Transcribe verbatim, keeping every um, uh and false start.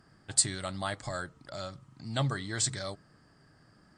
attitude on my part a number of years ago.